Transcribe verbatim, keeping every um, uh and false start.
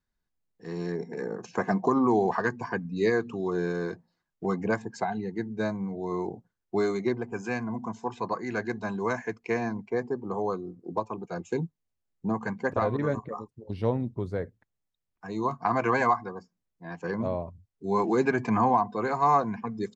آه، فكان كله حاجات تحديات و... وجرافيكس عالية جدا و... ويجيب لك ازاي ان ممكن فرصة ضئيلة جدا لواحد كان كاتب، اللي هو البطل بتاع الفيلم، انه كان كاتب تقريبا كان اسمه جون كوزاك. ايوه، عمل رواية واحدة بس، يعني فاهمني. اه. و- وقدرت ان هو عن طريقها ان حد